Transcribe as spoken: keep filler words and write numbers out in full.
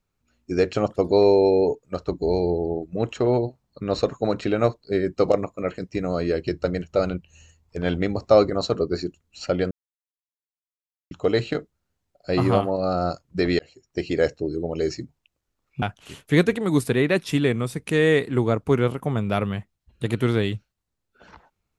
Y de hecho nos tocó, nos tocó mucho, nosotros como chilenos, eh, toparnos con argentinos allá, que también estaban en, en el mismo estado que nosotros, es decir, saliendo del colegio, ahí Ajá. íbamos a, de viaje, de gira de estudio, como le decimos. Ah, fíjate que me gustaría ir a Chile. No sé qué lugar podrías recomendarme, ya que tú eres de ahí.